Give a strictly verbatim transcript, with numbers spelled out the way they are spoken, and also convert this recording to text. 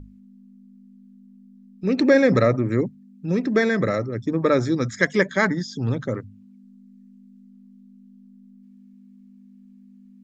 Muito bem lembrado, viu? Muito bem lembrado. Aqui no Brasil, né? Diz que aquilo é caríssimo, né, cara?